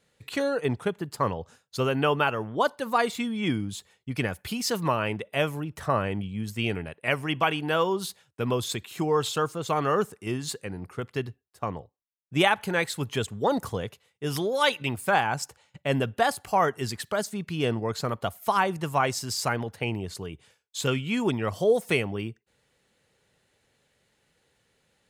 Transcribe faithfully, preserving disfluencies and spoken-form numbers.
secure encrypted tunnel so that no matter what device you use, you can have peace of mind every time you use the internet. Everybody knows the most secure surface on Earth is an encrypted tunnel. The app connects with just one click, is lightning fast, and the best part is ExpressVPN works on up to five devices simultaneously, so you and your whole family